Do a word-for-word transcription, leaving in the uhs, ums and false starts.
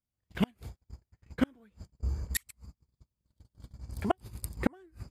Come on. Come on, boy. Come on. Come on.